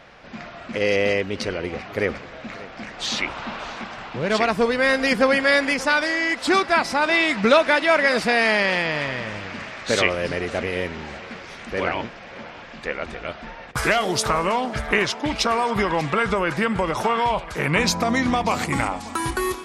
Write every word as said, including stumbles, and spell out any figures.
Eh, Michel Arias, creo. Sí. Bueno, sí. Para Zubimendi, Zubimendi, Sadik, chuta Sadik, bloca Jorgensen. Pero sí. Lo de Emery también. Tela. Bueno, tela, tela. ¿Te ha gustado? Escucha el audio completo de Tiempo de Juego en esta misma página.